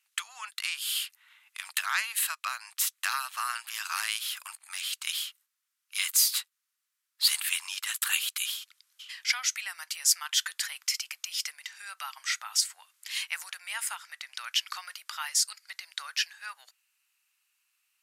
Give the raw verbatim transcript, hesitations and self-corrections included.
Du und ich, im Dreiverband, da waren wir reich und mächtig. Jetzt sind wir niederträchtig. Schauspieler Matthias Matschke trägt die Gedichte mit hörbarem Spaß vor. Er wurde mehrfach mit dem Deutschen Comedy-Preis und mit dem Deutschen Hörbuch